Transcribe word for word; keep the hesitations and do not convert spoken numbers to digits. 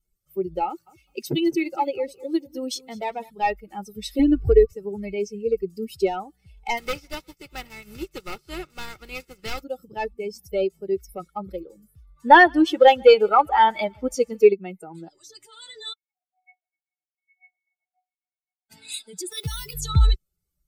voor de dag. Ik spring natuurlijk allereerst onder de douche en daarbij gebruik ik een aantal verschillende producten, waaronder deze heerlijke douchegel. En deze dag hoef ik mijn haar niet te wassen, maar wanneer ik dat wel doe, dan gebruik ik deze twee producten van Andrelon. Na het douchen breng ik deodorant aan en poets ik natuurlijk mijn tanden.